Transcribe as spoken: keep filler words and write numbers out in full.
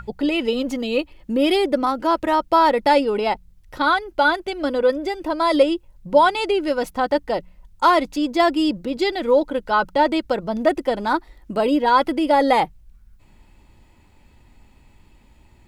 उक्कले range ने मेरे दमागा परा भार हटाई ओड़ेआ ऐ। खान पान ते मनोरंजन थमां लेई बौह्ने दी व्यवस्था तक्कर, हर चीजा गी बिजन रोक रकाबटा दे प्रबंधत करना बड़ी राहत दी गल्ल ऐ।